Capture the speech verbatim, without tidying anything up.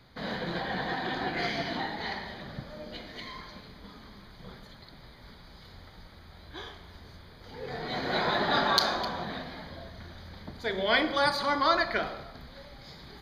It's a wine glass harmonica.